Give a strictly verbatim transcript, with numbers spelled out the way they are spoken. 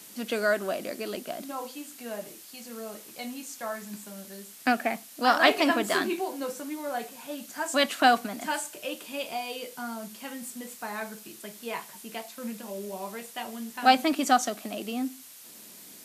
Switch Regard White are really good. No, he's good. He's a really... And he stars in some of his... Okay. Well, I, like I think it. we're um, done. Some people... No, some people were like, hey, Tusk... We're twelve minutes. Tusk, a k a. Um, Kevin Smith's biography. It's like, yeah, because he got turned into a walrus that one time. Well, I think he's also Canadian.